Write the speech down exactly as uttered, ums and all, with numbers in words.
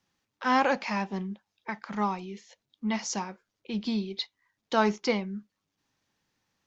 Ar y cefn ac roedd, nesaf, i gyd, doedd dim.